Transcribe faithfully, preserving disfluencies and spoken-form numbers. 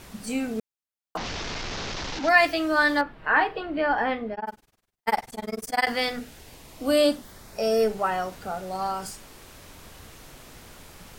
do where I think they'll end up. I think they'll end up at ten and seven with a wild card loss.